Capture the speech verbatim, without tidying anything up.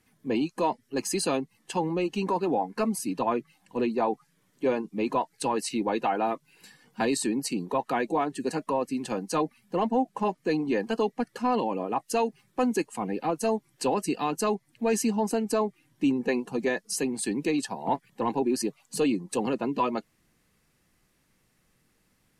美國歷史上從未見過嘅黃金時代，我哋又讓美國再次偉大啦。喺選前各界關注嘅七個戰場州，特朗普確定贏得到北卡羅來納州、賓夕凡尼亞州、佐治亞州、威斯康辛州，奠定佢嘅勝選基礎。特朗普表示，雖然仲喺度等待密